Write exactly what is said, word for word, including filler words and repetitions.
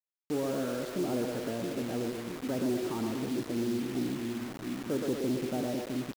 for some other purpose, if I was writing a comic or something and heard good things about it. And